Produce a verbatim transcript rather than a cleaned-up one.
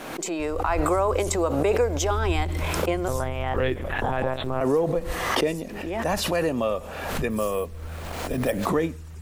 to you, I grow into a bigger giant in the land. Right. Nairobi, Kenya. Yeah. That's where them, uh, them, uh, that great